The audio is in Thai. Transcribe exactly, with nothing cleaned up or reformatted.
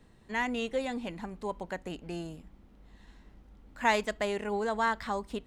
หน้านี้ก็ยังเห็นทำตัวปกติดีใครจะไปรู้แล้วว่าเขาคิด